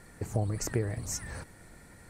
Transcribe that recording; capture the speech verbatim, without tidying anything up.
former experience.